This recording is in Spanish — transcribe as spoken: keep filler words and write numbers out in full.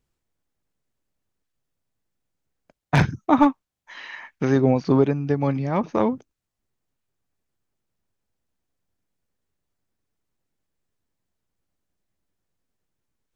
Así como súper endemoniado, ¿sabes?